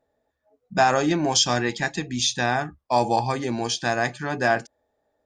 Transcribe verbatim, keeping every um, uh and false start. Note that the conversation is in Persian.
برای مشارکت بیشتر، آواهای مشترک را در